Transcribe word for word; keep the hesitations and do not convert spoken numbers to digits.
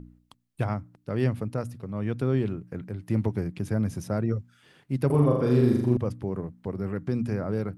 Ya, está bien, fantástico. No, yo te doy el, el- el tiempo que, que sea necesario y te vuelvo a pedir disculpas por, por de repente haber